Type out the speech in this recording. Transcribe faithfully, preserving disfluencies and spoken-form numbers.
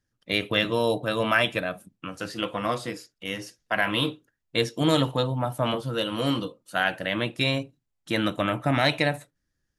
Eh, juego, juego Minecraft, no sé si lo conoces, es para mí es uno de los juegos más famosos del mundo. O sea, créeme que quien no conozca Minecraft